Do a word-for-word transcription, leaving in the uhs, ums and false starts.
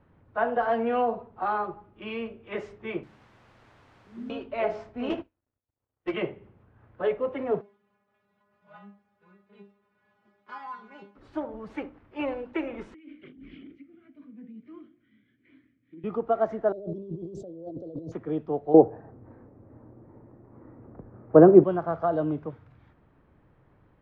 Tandaan nyo ang E S T. E S T? Sige, paikutin nyo. Susi, intisi. Sigurado ka ba dito? Hindi ko pa kasi talaga binibigay sa'yo ang talagang sekreto ko. Walang iba nakakaalam nito.